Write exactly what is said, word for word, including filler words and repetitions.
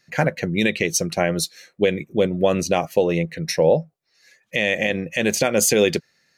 kind of communicate sometimes when when one's not fully in control. And and, and it's not necessarily to